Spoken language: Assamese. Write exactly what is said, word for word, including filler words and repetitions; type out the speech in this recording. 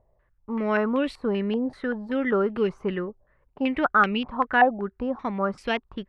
মই মোৰ ছুইমিং ছ্যুটযোৰ লৈ গৈছিলো কিন্তু আমি থকাৰ গোটেই সময়ছোৱাত ঠিক